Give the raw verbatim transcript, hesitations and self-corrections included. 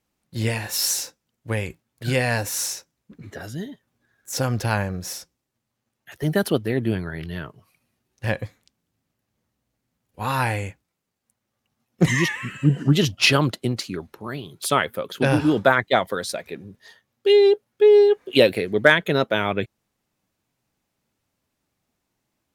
Yes. Wait. Yes. Does it? Sometimes. I think that's what they're doing right now. Why? We just, we, we just jumped into your brain. Sorry, folks. We, we will back out for a second. Beep, beep. Yeah, okay. We're backing up out of